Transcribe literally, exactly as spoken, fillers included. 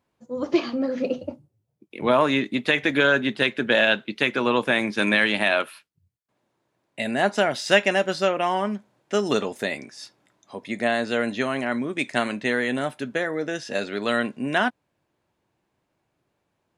was a bad movie. Well, you, you take the good, you take the bad, you take the little things, and there you have. And that's our second episode on The Little Things. Hope you guys are enjoying our movie commentary enough to bear with us as we learn not